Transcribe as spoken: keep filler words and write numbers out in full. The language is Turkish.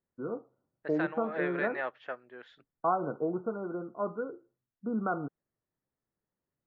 diyor. E sen oluşan o evreni evren, yapacağım diyorsun. Aynen. Oluşan evrenin adı bilmem ne.